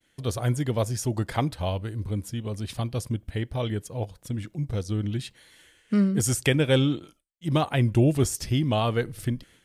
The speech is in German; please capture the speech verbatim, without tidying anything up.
Das Einzige, was ich so gekannt habe im Prinzip, also ich fand das mit PayPal jetzt auch ziemlich unpersönlich. Mhm. Es ist generell immer ein doofes Thema, finde